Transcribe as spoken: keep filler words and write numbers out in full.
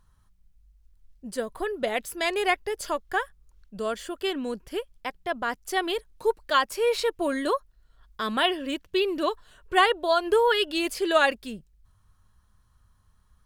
যখন ব্যাটসম্যানের একটা ছক্কা দর্শকের মধ্যে একটা বাচ্চা মেয়ের খুব কাছে এসে পড়ল, আমার হৃৎপিণ্ড প্রায় বন্ধ হয়ে গিয়েছিল আর কি!